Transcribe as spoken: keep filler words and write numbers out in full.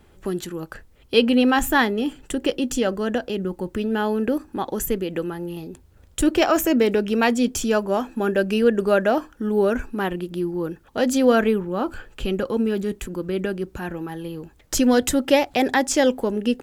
puonjruok. Higni masani, tuke itiyo godo e duoko piny maundu ma osebedo mang'eny. Tuke osebedo gima ji tiyogo mondo giyud godo luor margi giwuon. Ojiwo riwruok kendo omiyo jotugo bedo gi paro maliw. Timo tuke en achiel kuom gik